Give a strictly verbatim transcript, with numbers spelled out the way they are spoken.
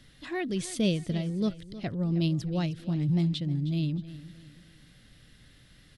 I hardly say that I looked at Romaine's wife when I mentioned the name.